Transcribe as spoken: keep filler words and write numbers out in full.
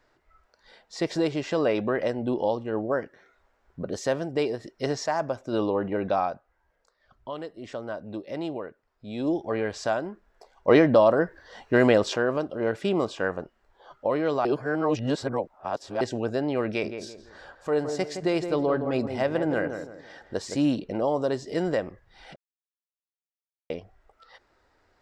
Six days you shall labor and do all your work, but the seventh day is a Sabbath to the Lord your God. On it you shall not do any work, you or your son, or your daughter, your male servant or your female servant, or your livestock is within your gates. For in six days the Lord made heaven and earth, the sea, and all that is in them,